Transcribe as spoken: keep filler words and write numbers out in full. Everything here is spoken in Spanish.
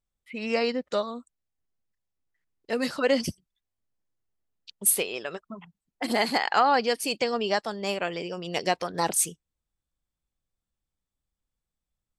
Sí, hay de todo. Lo mejor es, sí, lo mejor. Oh, yo sí tengo mi gato negro, le digo mi na- gato Narci.